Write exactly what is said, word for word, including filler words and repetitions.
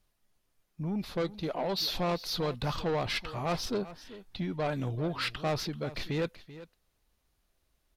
Nun folgt die Ausfahrt zur Dachauer Straße, die über eine Hochstraße überquert